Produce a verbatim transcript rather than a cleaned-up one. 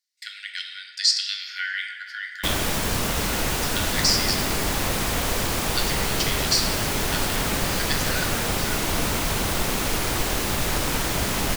coming and going. They still have a hiring, recruiting problem uh, next season. Nothing really changes. Definitely. If that.